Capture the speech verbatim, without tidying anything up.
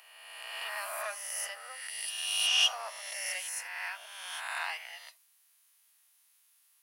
sind schon sechzehn Jahre alt.